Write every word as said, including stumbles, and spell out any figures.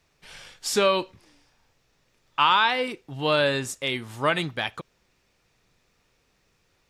So I was a running back.